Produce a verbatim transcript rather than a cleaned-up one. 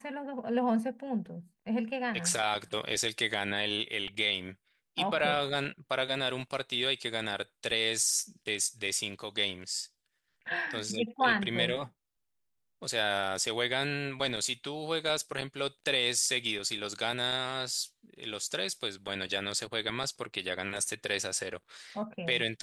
hacer los, do- los once puntos. Es el que gana. Exacto, es el que gana el, el game. Y Ok, para, gan- para ganar un partido hay que ganar tres de, de cinco games. Entonces, el, ¿de el cuánto? primero, o sea, se juegan, bueno, si tú juegas, por ejemplo, tres seguidos y los ganas eh, los tres, pues bueno, ya no se juega más porque ya ganaste tres a cero. Ok, Pero